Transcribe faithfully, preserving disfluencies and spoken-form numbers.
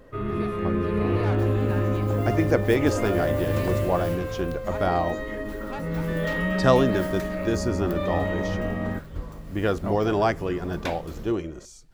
I think the biggest thing I did was what I mentioned about telling them that this is an adult issue, because more than likely an adult is doing this.